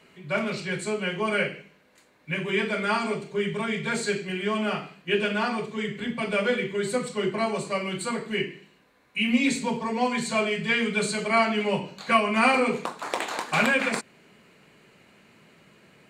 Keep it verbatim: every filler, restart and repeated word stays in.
današnje Crne Gore, nego jedan narod koji broji deset miliona, jedan narod koji pripada velikoj Srpskoj pravoslavnoj crkvi. I mi smo promovisali ideju da se branimo kao narod, a ne da se...